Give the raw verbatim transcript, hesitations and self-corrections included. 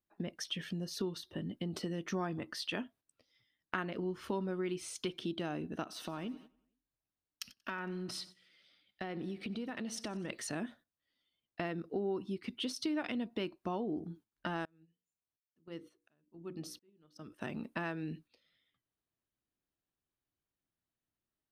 mixture from the saucepan into the dry mixture, and it will form a really sticky dough, but that's fine. And um, you can do that in a stand mixer, um, or you could just do that in a big bowl um, with a wooden spoon or something. Um,